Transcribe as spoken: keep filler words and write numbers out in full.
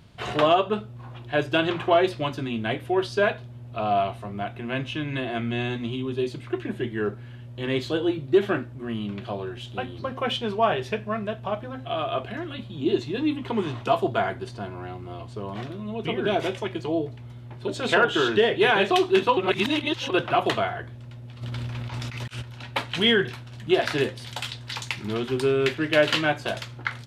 Club has done him twice, once in the Night Force set uh, from that convention, and then he was a subscription figure in a slightly different green color scheme. My, my question is why? Is Hit and Run that popular? Uh, apparently he is. He doesn't even come with his duffel bag this time around, though, so I don't know what's Weird. up with that. That's like his whole, his whole character. Shtick? Yeah, it's all, it's all, like, he's in it with a duffel bag. Weird. Yes, it is. And those are the three guys from that set.